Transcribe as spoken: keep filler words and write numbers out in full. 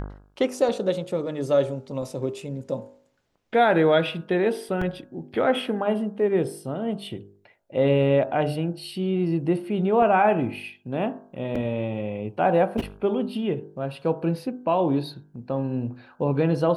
O que que você acha da gente organizar junto nossa rotina, então? Cara, eu acho interessante. O que eu acho mais interessante é a gente definir horários, né? É, e tarefas pelo dia. Eu acho que é o principal isso. Então, organizar o